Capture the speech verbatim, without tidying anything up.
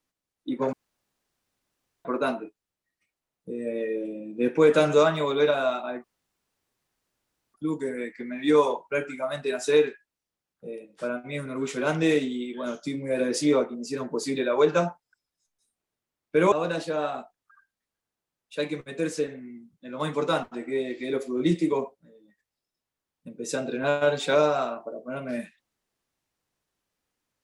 y con importante. Eh, después de tantos años volver al club que, que me vio prácticamente nacer, eh, para mí es un orgullo grande y bueno, estoy muy agradecido a quienes hicieron posible la vuelta. Pero ahora ya, ya hay que meterse en, en lo más importante, que, que es lo futbolístico. Eh, empecé a entrenar ya para ponerme